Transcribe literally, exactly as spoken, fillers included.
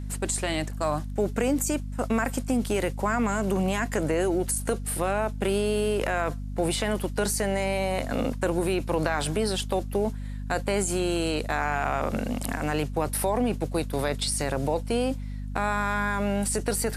впечатление такова? По принцип, маркетинг и реклама до някъде отстъпва при а, повишеното търсене, търгови и продажби, защото а, тези а, нали, платформи, по които вече се работи, а, се търсят